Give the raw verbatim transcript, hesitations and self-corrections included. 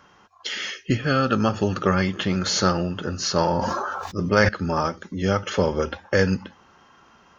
He heard a muffled grating sound and saw the black mark jerked forward and